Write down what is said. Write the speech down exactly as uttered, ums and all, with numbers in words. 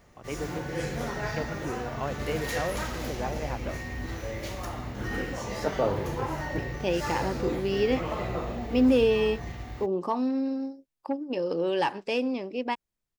Họ thấy bên bên trong cái chuyện họ em tê bên đó thì gái cái hành động rất là thấy khá là thú vị đấy. Mình thì cũng không không nhớ lắm tên những cái bài